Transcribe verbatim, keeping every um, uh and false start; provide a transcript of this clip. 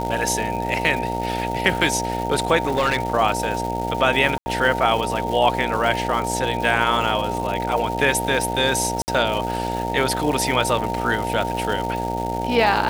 medicine, and it was it was quite the learning process. But by the end of the trip, I was like walking into restaurants, sitting down. I was like, I want this, this, this. So it was cool to see myself improve throughout the trip. Yeah,